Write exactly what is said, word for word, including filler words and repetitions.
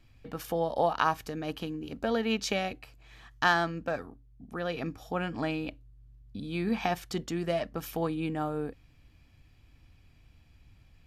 before or after making the ability check. Um, but really importantly, you have to do that before you know